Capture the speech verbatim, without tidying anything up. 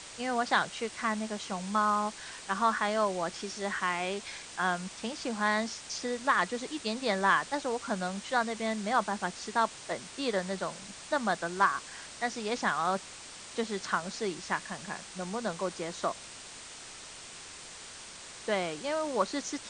因为我想去看那个熊猫，然后还有我其实还嗯挺喜欢吃辣，就是一点点辣，但是我可能去到那边没有办法吃到本地的那种那么的辣，但是也想要就是尝试一下看看能不能够接受。对，因为我是吃